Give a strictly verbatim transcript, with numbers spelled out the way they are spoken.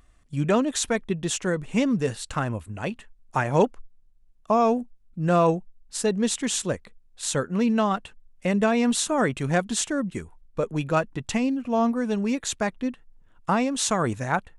You don't expect to disturb him this time of night, I hope?" "Oh, no," said Mister Slick, "certainly not, and I am sorry to have disturbed you, but we got detained longer than we expected. I am sorry that,